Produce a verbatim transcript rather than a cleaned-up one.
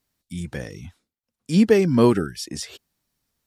eBay. eBay Motors is